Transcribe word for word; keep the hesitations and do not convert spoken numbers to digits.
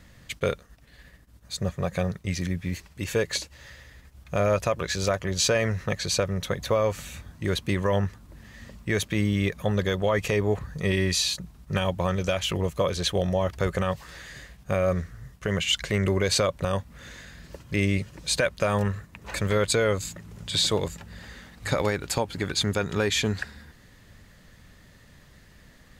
but it's nothing that can easily be, be fixed. Uh, tab looks exactly the same, Nexus seven twenty twelve, U S B ROM. U S B on-the-go Y cable is now behind the dash. All I've got is this one wire poking out. Um, pretty much just cleaned all this up now. The step-down converter, I've just sort of cut away at the top to give it some ventilation.